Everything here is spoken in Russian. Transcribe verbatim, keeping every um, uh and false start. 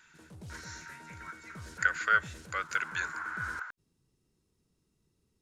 кафе баттербин.